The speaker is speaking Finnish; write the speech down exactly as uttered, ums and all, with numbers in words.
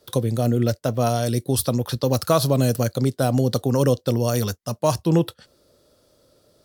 kovinkaan yllättävää, eli kustannukset ovat kasvaneet, vaikka mitään muuta kuin odottelua ei ole tapahtunut.